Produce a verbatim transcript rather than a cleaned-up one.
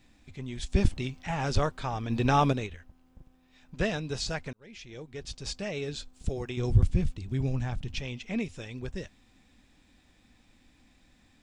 We can use fifty as our common denominator. Then the second ratio gets to stay as forty over fifty. We won't have to change anything with it.